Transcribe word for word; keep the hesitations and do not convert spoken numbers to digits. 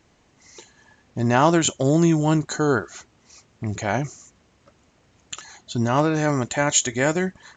And now there's only one curve. Okay? So now that I have them attached together,